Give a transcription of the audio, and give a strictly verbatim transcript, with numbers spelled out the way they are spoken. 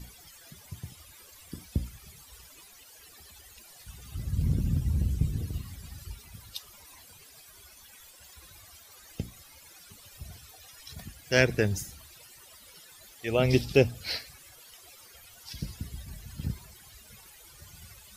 Tertemiz. Yılan gitti.